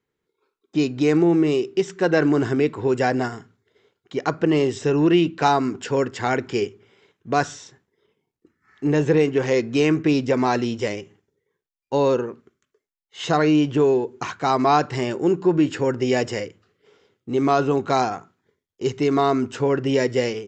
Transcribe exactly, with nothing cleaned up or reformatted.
कि गेमों में इस कदर मुनहमिक हो जाना कि अपने ज़रूरी काम छोड़ छाड़ के बस नज़रें जो है गेम पे ही जमा ली जाए और शरई जो अहकामात हैं उनको भी छोड़ दिया जाए, नमाज़ों का एहतिमाम छोड़ दिया जाए,